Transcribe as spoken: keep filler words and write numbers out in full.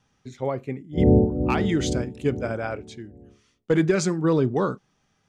so I can eat more. I used to give that attitude, but it doesn't really work.